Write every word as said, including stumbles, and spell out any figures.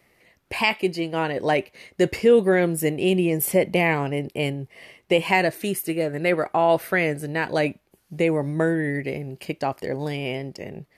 packaging on it. Like the Pilgrims and Indians sat down and, and they had a feast together and they were all friends and not like they were murdered and kicked off their land and